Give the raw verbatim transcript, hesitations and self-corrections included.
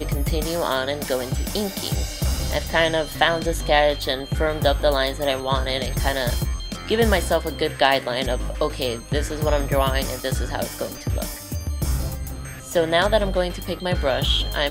to continue on and go into inking. I've kind of found the sketch and firmed up the lines that I wanted and kind of given myself a good guideline of, okay, this is what I'm drawing and this is how it's going to look. So now that I'm going to pick my brush, I'm